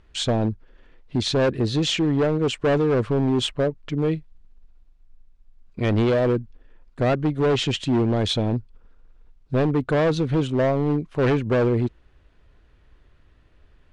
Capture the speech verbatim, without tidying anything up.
son, he said, is this your youngest brother of whom you spoke to me? And he added, God be gracious to you, my son. Then because of his longing for his brother, he